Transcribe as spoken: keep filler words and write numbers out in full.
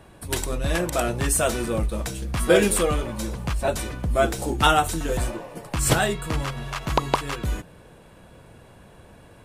بکنه برنده صد هزار تا میشه. بریم سراغ ویدیو. صد بعد هر هفته جایزه ده. سعی کن